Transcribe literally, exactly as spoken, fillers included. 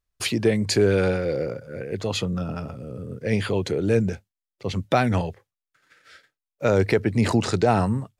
Of je denkt, uh, het was een uh, één grote ellende. Het was een puinhoop. Uh, ik heb het niet goed gedaan.